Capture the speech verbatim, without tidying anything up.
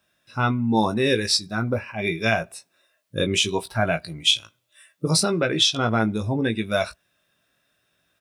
هم مانع رسیدن به حقیقت میشه گفت تلقی میشن. میخواستم برای شنونده هامون اگه وقت